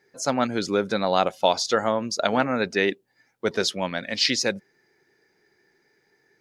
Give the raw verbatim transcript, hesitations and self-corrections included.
someone who's lived in a lot of foster homes. I went on a date with this woman and she said,